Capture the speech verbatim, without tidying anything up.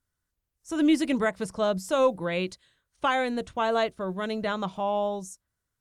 So the music in Breakfast Club, so great. Fire in the Twilight for running down the halls.